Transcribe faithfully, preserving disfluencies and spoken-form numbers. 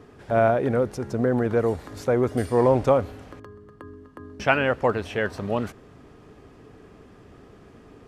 Uh, you know, it's, it's a memory that'll stay with me for a long time. Shannon Airport has shared some wonderful